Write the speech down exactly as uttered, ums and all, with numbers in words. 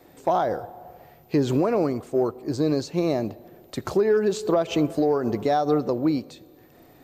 fire. His winnowing fork is in his hand to clear his threshing floor and to gather the wheat